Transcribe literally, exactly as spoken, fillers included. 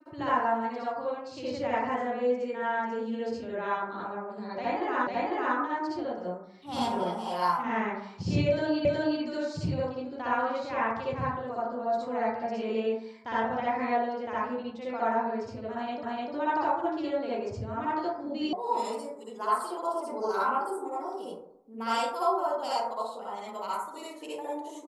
লাগা মানে যখন শেষে দেখা যাবে যে না যে হিরো ছিল রাম আমার মনে হয় তাই না তাই না রাম নাম ছিল তো হ্যাঁ হ্যাঁ হ্যাঁ হ্যাঁ সে তো তো নির্দোষ ছিল কিন্তু তাহলে সে আটকে থাকলো কত বছর একটা জেলে তারপর দেখা গেল যে তাকে বিট্রে করা হয়েছিল মানে মানে তোমার তখন কিরকম লেগেছিল আমার তো খুবই লাস্টের কথা যে বললাম আমার তো মনে হয় কি নায়িকাও হয়তো এত কষ্ট পায় না বাস্তবে